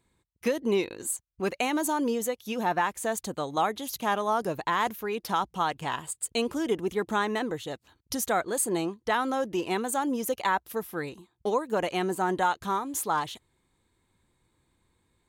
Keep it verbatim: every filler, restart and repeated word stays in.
Good news. With Amazon Music, you have access to the largest catalog of ad-free top podcasts included with your Prime membership. To start listening, download the Amazon Music app for free or go to amazon dot com slash